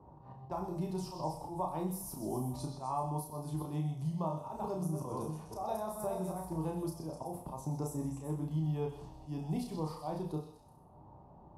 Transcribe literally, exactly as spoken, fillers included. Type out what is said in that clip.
dann geht es schon auf Kurve eins zu und da muss man sich überlegen, wie man anbremsen sollte. Zuallererst sei gesagt, im Rennen müsst ihr aufpassen, dass ihr die gelbe Linie hier nicht überschreitet.